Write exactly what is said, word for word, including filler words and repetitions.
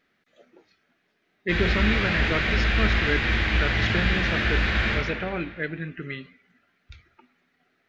It was only when I got this first read that the strangeness of it was at all evident to me.